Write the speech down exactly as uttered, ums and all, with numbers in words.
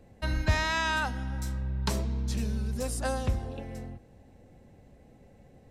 Down to this earth.